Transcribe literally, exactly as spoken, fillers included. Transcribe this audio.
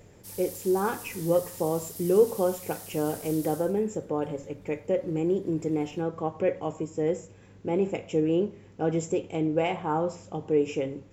Its large workforce, low-cost structure and government support has attracted many international corporate offices, manufacturing, logistics and warehouse operation.